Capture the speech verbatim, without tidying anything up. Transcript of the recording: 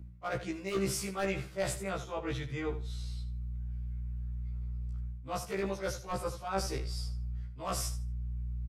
para que nele se manifestem as obras de Deus. Nós queremos respostas fáceis. Nós